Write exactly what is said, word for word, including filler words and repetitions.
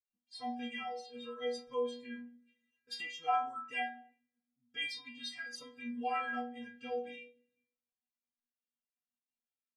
something else, as, as opposed to the station that I worked at basically just had something wired up in Adobe